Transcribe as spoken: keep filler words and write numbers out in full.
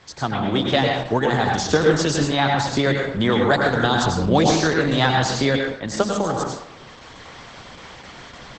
This coming weekend, we're going to have disturbances in the atmosphere, near record amounts of moisture in the atmosphere, and some sort of